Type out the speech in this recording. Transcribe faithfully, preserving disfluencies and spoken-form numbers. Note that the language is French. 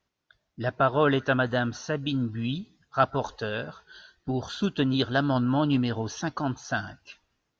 La parole est à Madame Sabine Buis, rapporteure, pour soutenir l'amendement numéro cinquante-cinq.